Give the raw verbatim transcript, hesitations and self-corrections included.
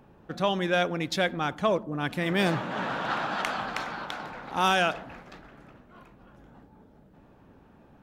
He told me that when he checked my coat when I came in. I, uh,